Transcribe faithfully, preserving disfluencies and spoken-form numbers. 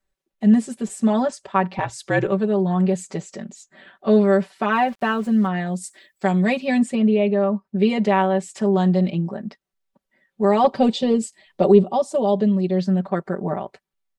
And this is the smallest podcast spread over the longest distance, over five thousand miles from right here in San Diego via Dallas to London, England. We're all coaches, but we've also all been leaders in the corporate world.